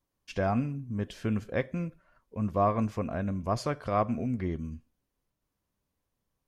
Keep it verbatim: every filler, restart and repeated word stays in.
Stern mit fünf Ecken und waren von einem Wassergraben umgeben.